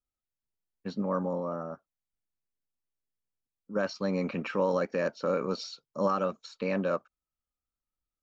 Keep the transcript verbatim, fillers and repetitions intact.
his normal uh, wrestling and control like that. So it was a lot of stand up.